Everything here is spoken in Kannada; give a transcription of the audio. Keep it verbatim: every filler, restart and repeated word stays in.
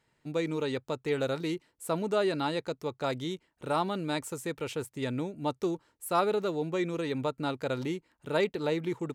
ಒಂಬೈನೂರ ಎಪ್ಪತ್ತೇಳರಲ್ಲಿ, ಸಮುದಾಯ ನಾಯಕತ್ವಕ್ಕಾಗಿ ರಾಮನ್ ಮ್ಯಾಗ್ಸೆಸೆ ಪ್ರಶಸ್ತಿಯನ್ನು ಮತ್ತು ಸಾವಿರದ ಒಂಬೈನೂರ ಎಂಬತ್ನಾಲ್ಕರಲ್ಲಿ, ರೈಟ್ ಲೈವ್ಲಿಹುಡ್